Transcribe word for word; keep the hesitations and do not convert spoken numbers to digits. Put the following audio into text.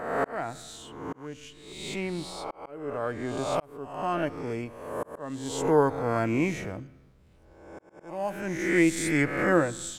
press, which seems, I would argue, to suffer chronically from historical amnesia, it often treats the appearance